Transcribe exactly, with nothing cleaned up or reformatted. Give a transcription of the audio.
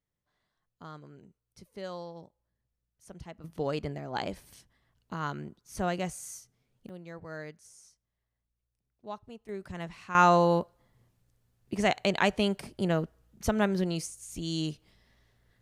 um, to fill some type of void in their life. Um, so I guess, you know, in your words, walk me through kind of how, because I and I think, you know, sometimes when you see